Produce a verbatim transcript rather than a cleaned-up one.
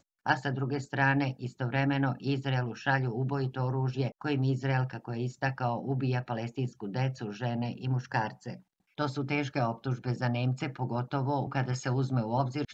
a sa druge strane istovremeno Izraelu šalju ubojito oružje kojim Izrael, kako je istakao, ubija palestinsku decu, žene i muškarce. To su teške optužbe za Nemce, pogotovo kada se uzme u obzir